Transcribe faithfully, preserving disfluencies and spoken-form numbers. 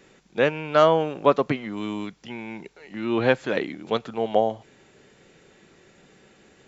Then now, what topic you think you have like you want to know more?